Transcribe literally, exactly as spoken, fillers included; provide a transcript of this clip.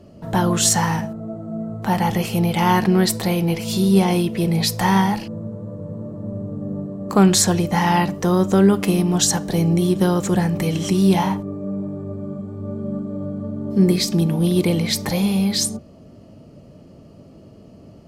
pausa para regenerar nuestra energía y bienestar, consolidar todo lo que hemos aprendido durante el día, disminuir el estrés